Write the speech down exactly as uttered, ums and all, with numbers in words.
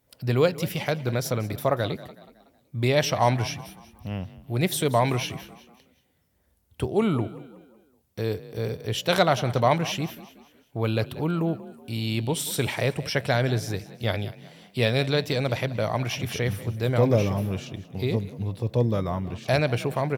دلوقتي في حد مثلا بيتفرج عليك بيعشق عمرو شريف ونفسه يبقى عمرو شريف، تقول له اه اه اشتغل عشان تبقى عمرو شريف، ولا تقول له يبص لحياته بشكل عامل ازاي؟ يعني يعني انا دلوقتي انا بحب عمرو شريف، شايف قدامي عمرو شريف، ايه متطلع لعمرو شريف، انا بشوف عمرو